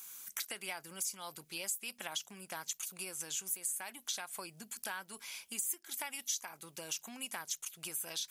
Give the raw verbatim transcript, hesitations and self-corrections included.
Secretariado Nacional do P S D para as Comunidades Portuguesas, José Cesário, que já foi deputado e secretário de Estado das Comunidades Portuguesas.